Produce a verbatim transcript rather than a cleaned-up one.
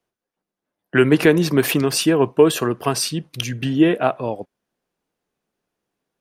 Le mécanisme financier repose sur le principe du billet à ordre.